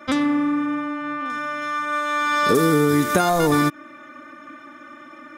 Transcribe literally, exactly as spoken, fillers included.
Ơi tao